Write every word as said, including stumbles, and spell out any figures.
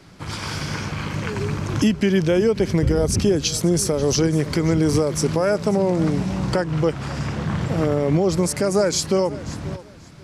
и передает их на городские очистные сооружения канализации. Поэтому, как бы, э, можно сказать, что